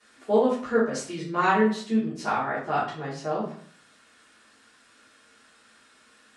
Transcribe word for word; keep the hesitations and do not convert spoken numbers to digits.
Full of purpose, these modern students are, I thought to myself.